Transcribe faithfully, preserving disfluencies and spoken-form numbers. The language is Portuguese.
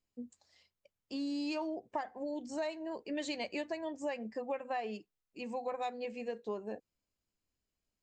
E eu, pá, o desenho, imagina, eu tenho um desenho que guardei e vou guardar a minha vida toda,